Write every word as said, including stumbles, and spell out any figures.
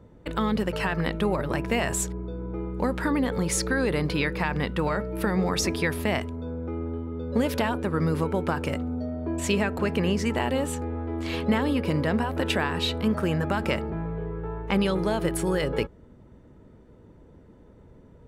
it onto the cabinet door like this, or permanently screw it into your cabinet door for a more secure fit. Lift out the removable bucket. See how quick and easy that is? Now you can dump out the trash and clean the bucket. And you'll love its lid that